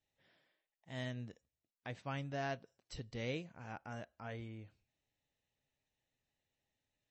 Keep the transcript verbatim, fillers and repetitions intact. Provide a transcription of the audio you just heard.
And I find that today, I, I, I